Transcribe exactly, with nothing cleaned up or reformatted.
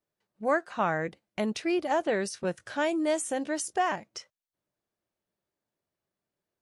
Work hard and treat others with kindness and respect.